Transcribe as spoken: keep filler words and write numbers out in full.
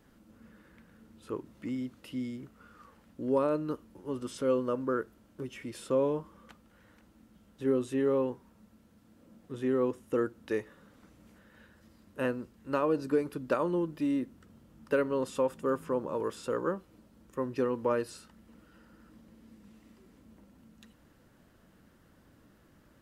So B T one was the serial number which we saw, zero zero zero thirty, and now it's going to download the terminal software from our server, from General Bytes.